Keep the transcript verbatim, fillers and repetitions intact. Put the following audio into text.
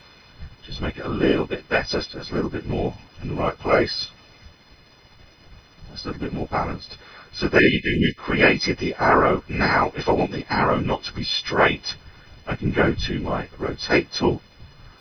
Just make it a little bit better, so it's a little bit more in the right place. It's a little bit more balanced. So there you go, we've created the arrow. Now, if I want the arrow not to be straight, I can go to my rotate tool,